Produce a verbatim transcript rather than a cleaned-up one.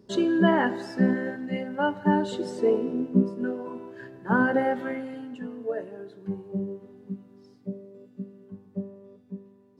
She laughs and they love how she sings. No, not every angel wears wings.